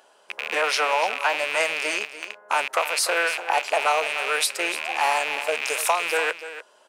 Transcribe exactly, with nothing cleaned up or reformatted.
Bergeron. I'm a M D. I'm professor at Laval University and the founder